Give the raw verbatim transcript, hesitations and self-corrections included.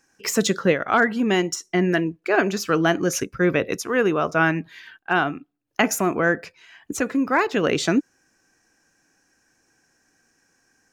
such a clear argument and then go and just relentlessly prove it. It's really well done. Um, excellent work. And so congratulations.